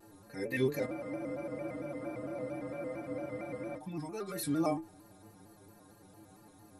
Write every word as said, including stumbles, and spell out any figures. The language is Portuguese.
Cadê o cara? Como jogador, isso me dá.